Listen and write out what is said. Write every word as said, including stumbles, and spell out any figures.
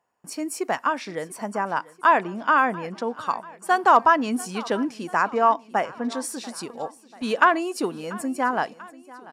一千七百二十人参加了二零二二年周考，三到八年级整体达标百分之四十九，比二零一九年增加了